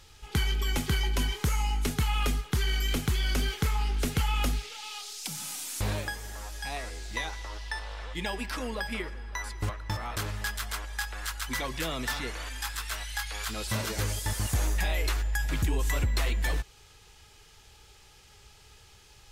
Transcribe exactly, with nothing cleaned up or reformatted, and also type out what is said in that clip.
You know we cool up here. It's a fucking problem. We go dumb and shit. You know what's up, y'all? Hey, we do it for the Bago.